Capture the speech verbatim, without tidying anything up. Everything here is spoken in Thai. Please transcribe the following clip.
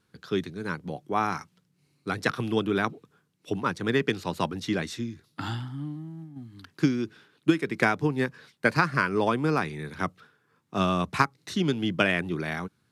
เคยถึงขนาดบอกว่าหลังจากคำนวณดูแล้วผมอาจจะไม่ได้เป็นสสบัญชีรายชื่อคือด้วยกติกาพวกนี้แต่ถ้าหารร้อยเมื่อไหร่เนี่ยนะครับพรรคที่มันมีแบรนด์อยู่แล้ว